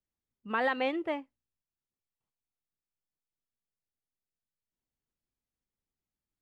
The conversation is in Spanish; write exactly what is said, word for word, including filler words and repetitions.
Malamente.